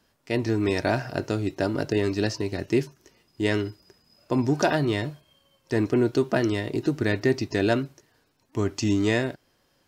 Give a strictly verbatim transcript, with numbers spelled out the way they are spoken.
candle merah atau hitam atau yang jelas negatif, yang pembukaannya dan penutupannya itu berada di dalam bodinya